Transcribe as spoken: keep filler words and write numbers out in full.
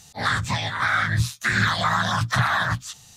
Or take mine and steal all your cards.